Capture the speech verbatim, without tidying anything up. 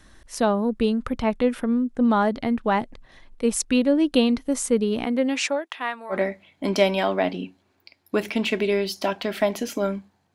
So, being protected from the mud and wet, they speedily gained the city and in a short time order and Danielle Reddy, with contributors Doctor Francis Leung,